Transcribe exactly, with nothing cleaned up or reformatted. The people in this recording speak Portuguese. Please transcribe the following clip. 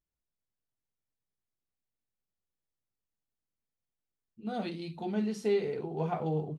Não, e como ele ser o, Ra- o,